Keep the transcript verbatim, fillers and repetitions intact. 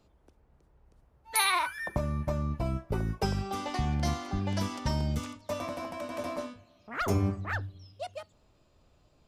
Yep, yep.